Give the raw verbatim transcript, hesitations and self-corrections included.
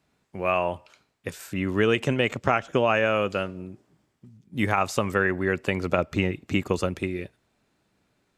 Well, if you really can make a practical I O, then you have some very weird things about P, P equals N P.